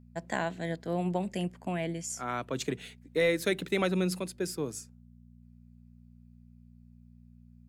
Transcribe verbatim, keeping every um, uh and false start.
Já tava, já tô há um bom tempo com eles. Ah, pode crer. É, sua equipe tem mais ou menos quantas pessoas?